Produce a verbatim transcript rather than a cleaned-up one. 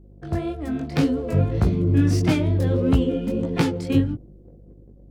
Clinging to instead of me to